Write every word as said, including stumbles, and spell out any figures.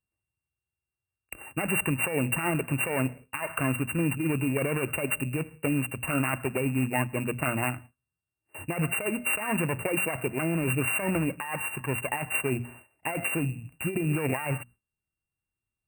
Not just controlling time, but controlling outcomes, which means we will do whatever it takes to get things to turn out the way we want them to turn out. Now, the challenge of a place like Atlanta is there's so many obstacles to actually, actually getting your life